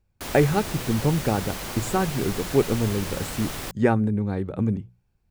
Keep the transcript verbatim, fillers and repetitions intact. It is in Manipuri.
ꯑꯩꯍꯥꯛꯀꯤ ꯇꯨꯝꯐꯝ ꯀꯥꯗ ꯏꯁꯥꯒꯤ ꯑꯣꯏꯕ ꯄꯣꯠ ꯑꯃ ꯂꯩꯕ ꯑꯁꯤ ꯌꯥꯝꯅ ꯅꯨꯡꯉꯥꯏꯕ ꯑꯃꯅꯤ꯫